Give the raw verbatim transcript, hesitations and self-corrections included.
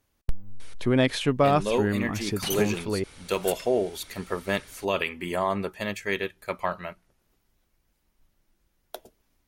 To an extra bathroom, I said scornfully. Double holes can prevent flooding beyond the penetrated compartment.